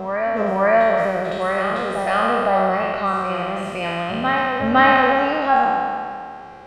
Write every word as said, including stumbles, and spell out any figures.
Memorial Victoria was founded by Mike Conley and his family. Mike, Mike,